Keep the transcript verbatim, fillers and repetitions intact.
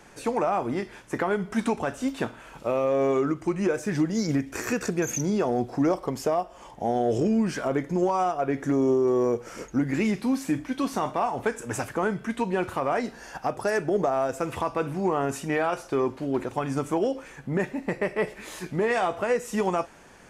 Là, vous voyez, c'est quand même plutôt pratique. Euh, le produit est assez joli, il est très très bien fini en couleur comme ça, en rouge avec noir, avec le, le gris et tout, c'est plutôt sympa. En fait, bah, ça fait quand même plutôt bien le travail. Après, bon bah ça ne fera pas de vous un cinéaste pour quatre-vingt-dix-neuf euros, mais mais après si on a